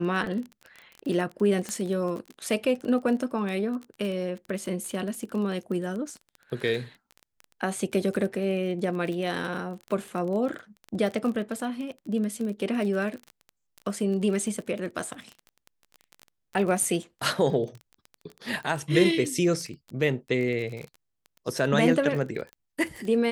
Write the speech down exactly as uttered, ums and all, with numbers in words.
mal y la cuida. Entonces yo sé que no cuento con ellos eh, presencial, así como de cuidados. Ok. Así que yo creo que llamaría, por favor, ya te compré el pasaje, dime si me quieres ayudar o si, dime si se pierde el pasaje. Algo así. Oh. Ah, vente, sí o sí. Vente. O sea, no hay Vente, alternativa. dime